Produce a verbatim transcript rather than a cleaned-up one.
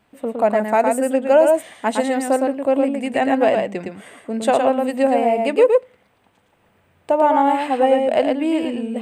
في القناة، فعلى زر الجرس عشان يوصلك كل جديد انا بقدمه، وان شاء الله الفيديو هيعجبك. طبعا يا حبايب قلبي